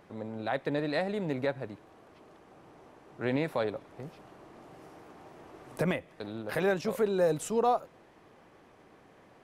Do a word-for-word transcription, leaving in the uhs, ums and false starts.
من لعيبه النادي الاهلي من الجبهه دي، رينيه فايلر. تمام، خلينا نشوف الصوره.